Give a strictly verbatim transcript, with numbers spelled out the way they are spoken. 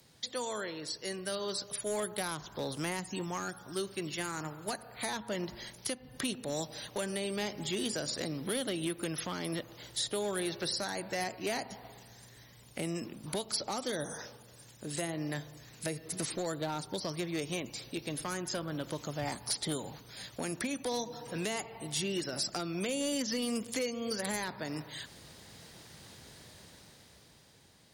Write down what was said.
stories in those four Gospels, Matthew, Mark, Luke, and John, of what happened to people when they met Jesus. And really, you can find stories beside that yet in books other than the, the four Gospels. I'll give you a hint. You can find some in the book of Acts too. When people met Jesus, amazing things happened.